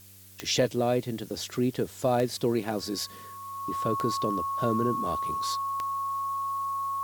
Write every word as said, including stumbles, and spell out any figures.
To shed light into the street of five-story houses, we focused on the permanent markings.